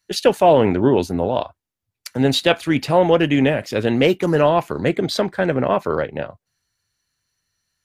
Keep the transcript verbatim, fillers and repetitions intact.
they're still following the rules and the law. And then step three, tell them what to do next, as in make them an offer. Make them some kind of an offer right now.